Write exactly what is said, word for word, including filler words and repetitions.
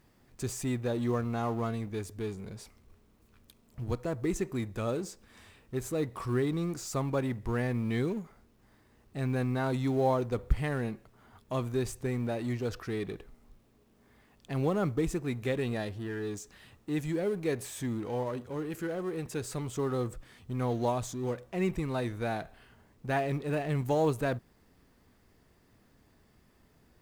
to see that you are now running this business. What that basically does, it's like creating somebody brand new, and then now you are the parent of this thing that you just created. And what I'm basically getting at here is, if you ever get sued, or or if you're ever into some sort of, you know, lawsuit or anything like that, that in, that involves that